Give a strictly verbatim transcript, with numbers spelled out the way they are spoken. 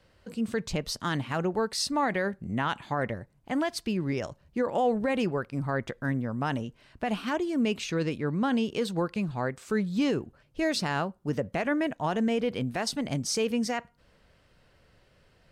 Looking for tips on how to work smarter, not harder. And let's be real, you're already working hard to earn your money, but how do you make sure that your money is working hard for you? Here's how with a Betterment automated investment and savings app.